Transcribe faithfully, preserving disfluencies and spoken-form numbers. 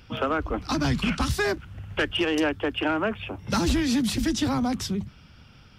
Ça va, quoi. Ah bah écoute, parfait. T'as tiré, t'as tiré un max? Ah, je, je me suis fait tirer un max, oui.